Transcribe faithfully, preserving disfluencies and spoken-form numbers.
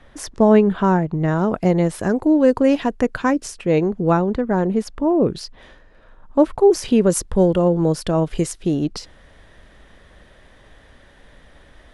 It's blowing hard now, and as Uncle Wiggily had the kite string wound around his paws. Of course he was pulled almost off his feet.